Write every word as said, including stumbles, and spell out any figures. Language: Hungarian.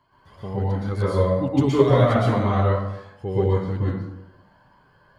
hogy ez az utolsó tanácsom már, hogy, hogy